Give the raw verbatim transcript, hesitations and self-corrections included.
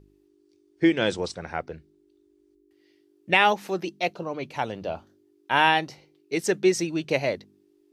Who knows what's going to happen? Now for the economic calendar. And it's a busy week ahead.